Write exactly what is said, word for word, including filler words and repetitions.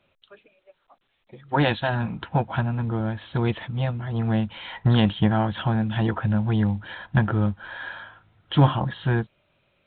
我也算拓宽了那个思维层面吧，因为你也提到超人他有可能会有那个做好事